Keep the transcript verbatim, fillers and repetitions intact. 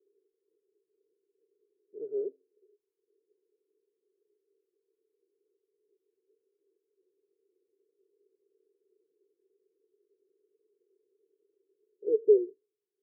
Uh-huh. Ok.